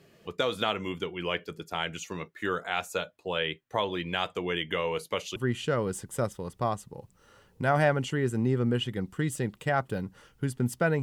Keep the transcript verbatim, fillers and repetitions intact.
But that was not a move that we liked at the time, just from a pure asset play. Probably not the way to go, especially every show as successful as possible. Now Hammond Tree is a Neva, Michigan precinct captain who's been spending